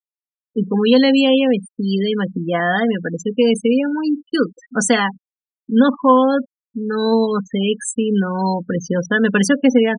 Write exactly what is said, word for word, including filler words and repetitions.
Y como yo la vi a ella vestida y maquillada, me pareció que se veía muy cute. O sea, no hot, no sexy, no preciosa. Me pareció que se veía